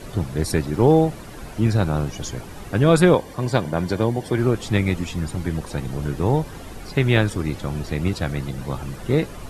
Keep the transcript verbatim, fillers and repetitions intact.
보통 메시지로 인사 나눠주셨어요. 안녕하세요. 항상 남자다운 목소리로 진행해주시는 성빈 목사님, 오늘도 세미한 소리 정세미 자매님과 함께